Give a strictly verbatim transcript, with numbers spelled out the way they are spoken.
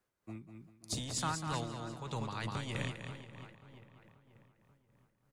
紫山路嗰度買啲嘢